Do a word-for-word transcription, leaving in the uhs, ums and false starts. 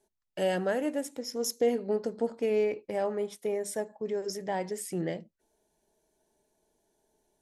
É, a maioria das pessoas pergunta porque realmente tem essa curiosidade assim, né?